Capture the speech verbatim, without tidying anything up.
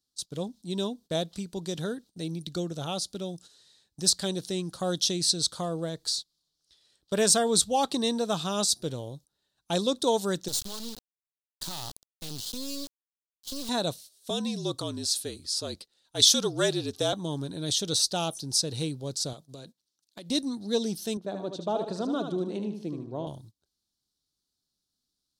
hospital. You know, bad people get hurt. They need to go to the hospital. This kind of thing, car chases, car wrecks. But as I was walking into the hospital, I looked over at this one cop, and he he had a funny look on his face. Like, I should have read it at that moment, and I should have stopped and said, hey, what's up? But I didn't really think that much about it because I'm not doing anything wrong.